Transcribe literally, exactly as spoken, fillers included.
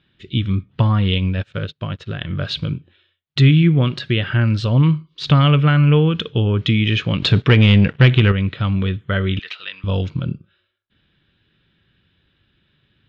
to even buying their first buy-to-let investment. Do you want to be a hands-on style of landlord, or do you just want to bring in regular income with very little involvement?